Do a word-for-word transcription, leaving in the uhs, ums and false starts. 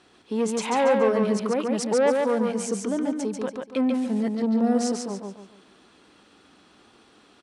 He is terrible in his greatness, awful in his sublimity, but infinitely merciful.